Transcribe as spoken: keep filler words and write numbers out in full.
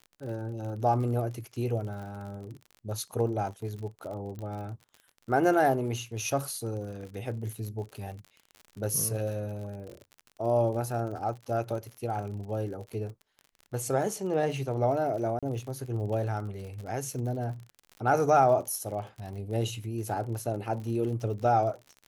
آه، ضاع مني وقت كتير وانا بسكرول على الفيسبوك او ب... مع ان انا يعني مش مش شخص آه، بيحب الفيسبوك يعني. بس مم. اه آه، مثلا قعدت قعدت وقت كتير على الموبايل او كده. بس بحس ان ماشي، طب لو انا لو انا مش ماسك الموبايل هعمل ايه؟ بحس ان انا انا عايز اضيع وقت الصراحه يعني. ماشي، في ساعات مثلا حد يقول لي انت بتضيع وقت،